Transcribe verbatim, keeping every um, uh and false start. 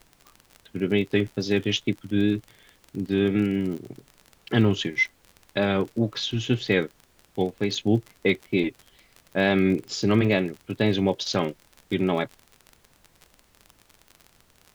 que permitem fazer este tipo de, de, hum, anúncios. Ah, o que se sucede com o Facebook é que, hum, se não me engano, tu tens uma opção que não é